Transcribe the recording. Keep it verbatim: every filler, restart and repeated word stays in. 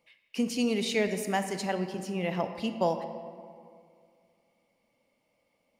continue to share this message? How do we continue to help people?